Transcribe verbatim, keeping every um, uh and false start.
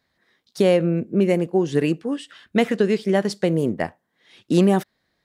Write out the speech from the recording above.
και μηδενικούς ρήπους μέχρι το δύο χιλιάδες πενήντα. Είναι